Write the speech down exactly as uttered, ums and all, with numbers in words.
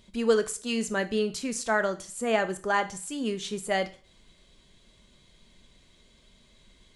"If you will excuse my being too startled to say I was glad to see you," she said,